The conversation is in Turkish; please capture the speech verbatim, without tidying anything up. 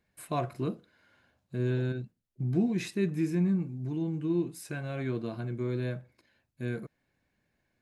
farklı. Ee, Bu işte dizinin bulunduğu senaryoda hani böyle e,